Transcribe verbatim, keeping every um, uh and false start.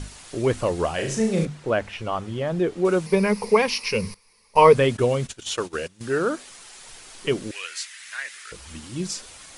With a rising inflection on the end, it would have been a question. Are they going to surrender? It was neither of these.